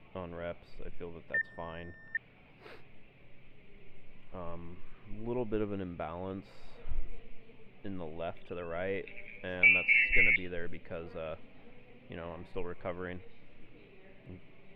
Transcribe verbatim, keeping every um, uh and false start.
on reps. I feel that that's fine. Um, a little bit of an imbalance in the left to the right, and that's going to be there because, uh, you know, I'm still recovering.